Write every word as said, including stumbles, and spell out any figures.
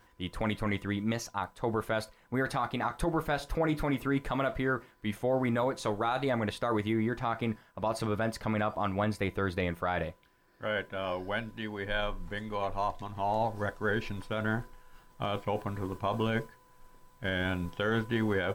the twenty twenty-three Miss Oktoberfest. We are talking Oktoberfest twenty twenty-three coming up here before we know it. So, Rodney, I'm going to start with you. You're talking about some events coming up on Wednesday, Thursday, and Friday. Right. Uh, Wednesday we have bingo at Hoffman Hall Recreation Center. Uh, it's open to the public. And Thursday we have